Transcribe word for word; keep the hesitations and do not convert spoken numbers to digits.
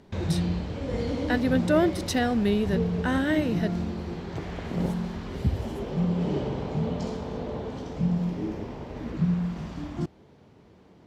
And you went on to tell me that I had...